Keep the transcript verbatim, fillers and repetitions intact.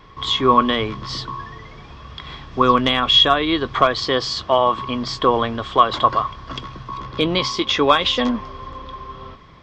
your needs. We will now show you the process of installing the flow stopper. In this situation,